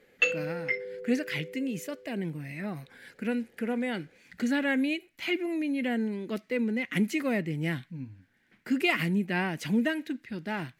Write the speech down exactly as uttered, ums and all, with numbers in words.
그래서 갈등이 있었다는 거예요. 그런 그러면 그 사람이 탈북민이라는 것 때문에 안 찍어야 되냐? 음. 그게 아니다. 정당 투표다.